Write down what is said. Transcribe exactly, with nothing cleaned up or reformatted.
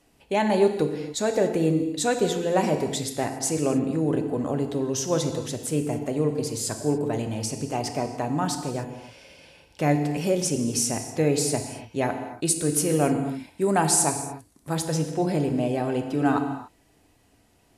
Jännä juttu. Soiteltiin, soitin sulle lähetyksestä silloin juuri, kun oli tullut suositukset siitä, että julkisissa kulkuvälineissä pitäisi käyttää maskeja. Käyt Helsingissä töissä ja istuit silloin junassa, vastasit puhelimeen ja olit juna